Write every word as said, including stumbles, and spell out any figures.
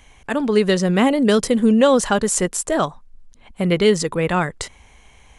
I don't believe there's a man in Milton who knows how to sit still. And it is a great art.